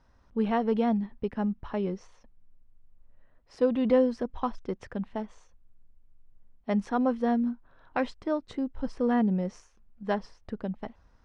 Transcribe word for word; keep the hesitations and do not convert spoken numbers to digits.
we have again become pious. So do those apostates confess, and some of them are still too pusillanimous thus to confess.